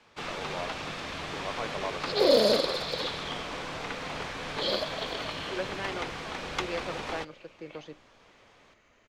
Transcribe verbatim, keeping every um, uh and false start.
Ollaan aika lavassa. Kyllä se näin on. Kirjasarjassa ennustettiin tosi